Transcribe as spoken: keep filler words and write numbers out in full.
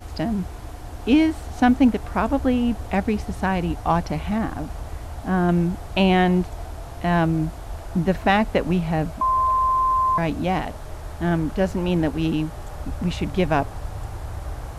is something that probably every society ought to have. Um, and um, the fact that we have right yet um, doesn't mean that we we should give up